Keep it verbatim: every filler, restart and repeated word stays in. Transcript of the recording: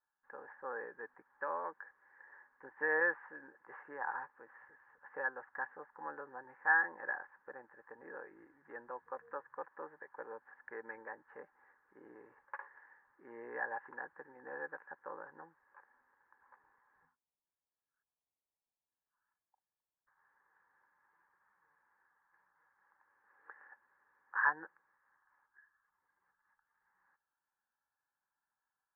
todo esto de, de TikTok. Entonces decía, ah, pues, o sea, los casos como los manejan era súper entretenido, y viendo cortos, cortos, recuerdo pues que me enganché y, y a la final terminé de verla toda, ¿no? Ah, no,